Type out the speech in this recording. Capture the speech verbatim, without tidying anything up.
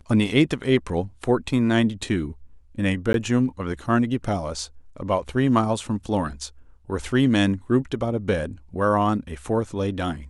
On the eighth of April, fourteen ninety-two, in a bedroom of the Carnegie Palace, about three miles from Florence, were three men grouped about a bed whereon a fourth lay dying.